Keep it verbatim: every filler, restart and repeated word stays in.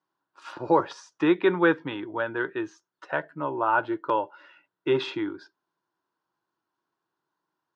for sticking with me when there is technological issues.